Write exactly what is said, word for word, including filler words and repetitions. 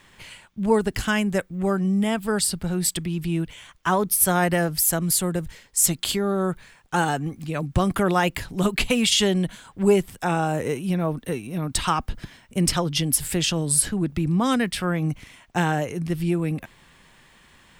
were the kind that were never supposed to be viewed outside of some sort of secure, um, you know, bunker-like location with, uh, you know, uh, you know, top intelligence officials who would be monitoring uh, the viewing.